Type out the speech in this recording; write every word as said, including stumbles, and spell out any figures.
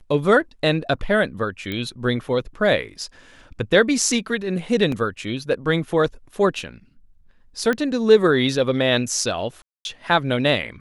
Overt and apparent virtues bring forth praise, but there be secret and hidden virtues that bring forth fortune. Certain deliveries of a man's self, which have no name,